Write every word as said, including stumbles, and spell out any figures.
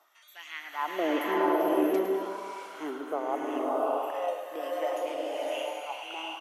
Và Hà đã mời anh đến hàng võ miệng để gửi đến hôm nay.